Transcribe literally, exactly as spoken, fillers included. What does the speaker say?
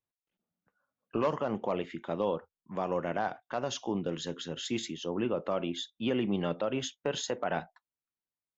L'òrgan qualificador valorarà cadascun dels exercicis obligatoris i eliminatoris per separat.